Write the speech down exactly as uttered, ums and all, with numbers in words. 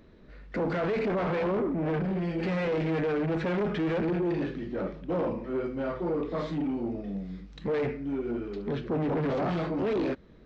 Donc avec vraiment une, une, une fermeture. Je vais expliquer. Bon, euh, mais encore pas si nous... Oui, disponible. Oui.